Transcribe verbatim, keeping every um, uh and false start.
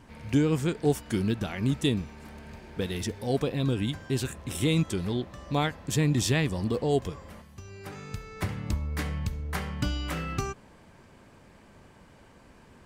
durven of kunnen daar niet in. Bij deze open M R I is er geen tunnel, maar zijn de zijwanden open.